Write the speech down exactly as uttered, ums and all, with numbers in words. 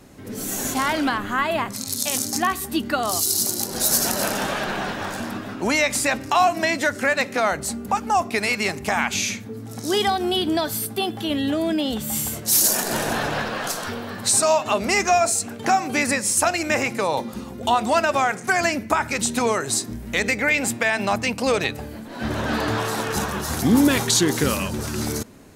Salma Hayek, el plástico. We accept all major credit cards, but no Canadian cash. We don't need no stinking loonies. So, amigos, come visit sunny Mexico on one of our thrilling package tours. Eddie Greenspan not included. Mexico.